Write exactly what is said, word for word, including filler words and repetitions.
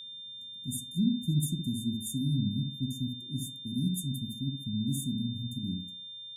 Das Grundprinzip der sozialen Marktwirtschaft ist bereits im Vertrag von Lissabon hinterlegt.